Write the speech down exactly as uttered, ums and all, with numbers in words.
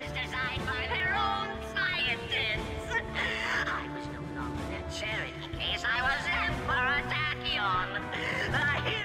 Designed by their own scientists. I was no longer their charity case. I was Emperor Tachyon.